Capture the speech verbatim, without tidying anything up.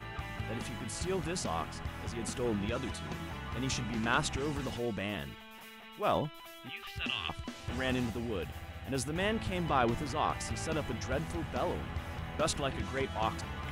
that if you could steal this ox, as he had stolen the other two, then he should be master over the whole band. Well, the youth set off and ran into the wood, and as the man came by with his ox, he set up a dreadful bellowing, just like a great ox.